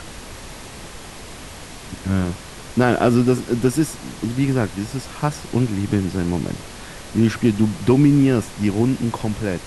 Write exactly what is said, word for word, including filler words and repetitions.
Ja. Nein, also das, das ist, wie gesagt, das ist Hass und Liebe in seinem Moment. In dem Spiel, du dominierst die Runden komplett.